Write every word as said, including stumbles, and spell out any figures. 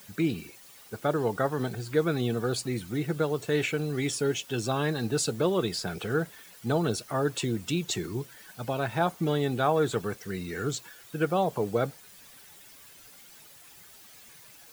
B. The federal government has given the university's Rehabilitation, Research, Design, and Disability Center, known as R two D two, about a half million dollars over three years to develop a web